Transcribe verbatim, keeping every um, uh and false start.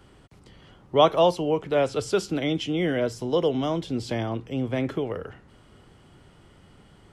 Rock also worked as assistant engineer at the Little Mountain Sound in Vancouver.